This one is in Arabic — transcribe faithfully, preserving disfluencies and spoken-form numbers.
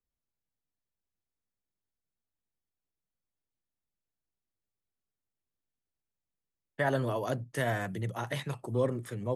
فعلا، واوقات آه، بنبقى احنا الكبار في الموقف